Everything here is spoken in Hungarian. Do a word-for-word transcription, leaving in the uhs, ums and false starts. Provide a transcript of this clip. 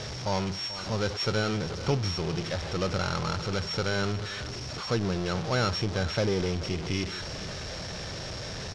az egyszerűen tobzódik ettől a drámától, egyszerűen, hogy mondjam, olyan szinten felélénkíti